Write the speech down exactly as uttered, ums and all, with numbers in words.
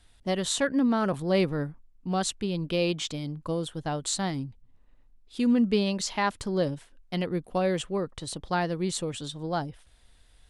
That a certain amount of labor must be engaged in goes without saying. Human beings have to live, and it requires work to supply the resources of life.